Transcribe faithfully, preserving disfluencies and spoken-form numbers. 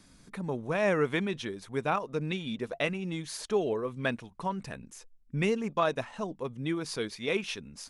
become aware of images without the need of any new store of mental contents, merely by the help of new associations.